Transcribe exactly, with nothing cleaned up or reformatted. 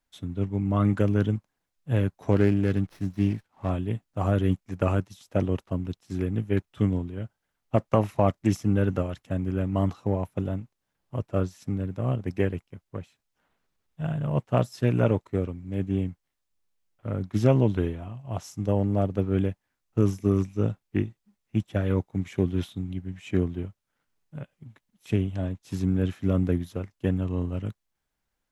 Bu mangaların e, Korelilerin çizdiği hali daha renkli, daha dijital ortamda çizileni webtoon oluyor. Hatta farklı isimleri de var. Kendileri manhwa falan o tarz isimleri de var da gerek yok baş. Yani o tarz şeyler okuyorum ne diyeyim. E, güzel oluyor ya. Aslında onlar da böyle hızlı hızlı bir hikaye okumuş oluyorsun gibi bir şey oluyor. E, Şey yani çizimleri falan da güzel genel olarak.